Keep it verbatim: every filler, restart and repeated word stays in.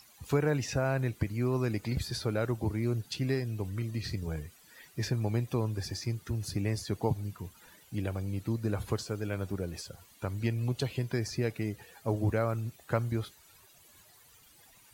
Fue realizada en el periodo del eclipse solar ocurrido en Chile en dos mil diecinueve. Es el momento donde se siente un silencio cósmico y la magnitud de las fuerzas de la naturaleza. También mucha gente decía que auguraban cambios